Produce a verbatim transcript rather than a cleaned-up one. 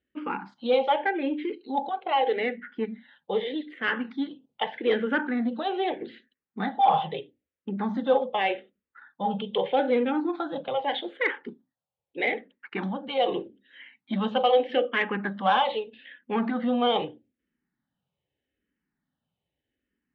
faz. E é exatamente o contrário, né? Porque hoje a gente sabe que as crianças aprendem com exemplos, não é com ordem. Então, se vê um pai ou um tutor fazendo, elas vão fazer o que elas acham certo, né? Porque é um modelo. E você falando do seu pai com a tatuagem, ontem eu vi uma...